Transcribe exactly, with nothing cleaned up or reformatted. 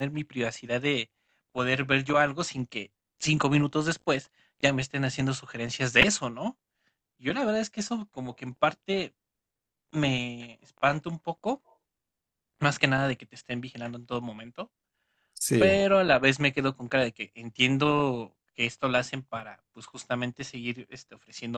tener mi privacidad de poder ver yo algo sin que cinco minutos después ya me estén haciendo sugerencias de eso, ¿no? Yo la verdad es que eso como que en parte me espanta un poco, más que nada de que te estén vigilando en todo momento, Sí, pero a la vez me quedo con cara de que entiendo que esto lo hacen para, pues justamente seguir este, ofreciendo